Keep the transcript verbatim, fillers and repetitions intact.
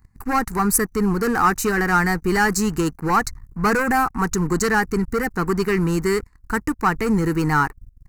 கெய்க்வாட் வம்சத்தின் முதல் ஆட்சியாளரான பிலாஜி கெய்க்வாட் பரோடா மற்றும் குஜராத்தின் பிற பகுதிகள் மீது கட்டுப்பாட்டை நிறுவினார்.